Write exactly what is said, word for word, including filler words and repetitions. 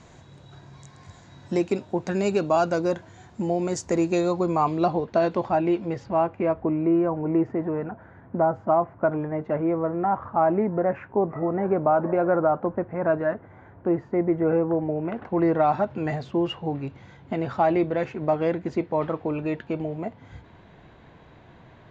लेकिन उठने के बाद अगर मुंह में इस तरीके का कोई मामला होता है तो खाली मिसवाक या कुल्ली या उंगली से जो है ना दांत साफ़ कर लेने चाहिए, वरना खाली ब्रश को धोने के बाद भी अगर दांतों पे फेरा जाए तो इससे भी जो है वो मुंह में थोड़ी राहत महसूस होगी। यानी खाली ब्रश बग़ैर किसी पाउडर कोलगेट के मुंह में